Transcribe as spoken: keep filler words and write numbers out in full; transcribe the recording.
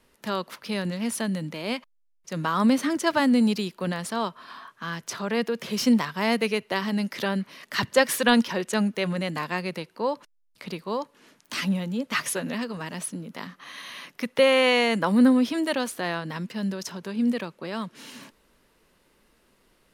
더 국회의원을 했었는데 좀 마음에 상처받는 일이 있고 나서 '아 절에도 대신 나가야 되겠다.' 하는 그런 갑작스러운 결정 때문에 나가게 됐고 그리고 당연히 낙선을 하고 말았습니다. 그때 너무너무 힘들었어요. 남편도 저도 힘들었고요.